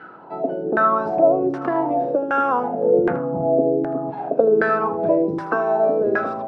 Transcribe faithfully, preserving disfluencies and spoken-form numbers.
Now it's lost and you found a little piece that I left.